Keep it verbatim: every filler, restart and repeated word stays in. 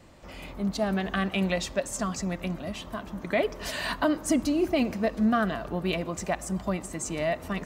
In German and English, but starting with English, that would be great. Um, so do you think that Manor will be able to get some points this year, thanks